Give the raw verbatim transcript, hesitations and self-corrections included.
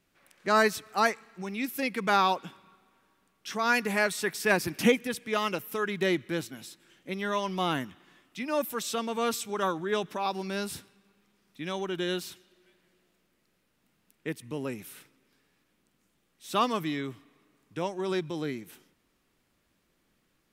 Guys, I, when you think about trying to have success and take this beyond a thirty-day business in your own mind, do you know for some of us what our real problem is? Do you know what it is? It's belief. Some of you don't really believe.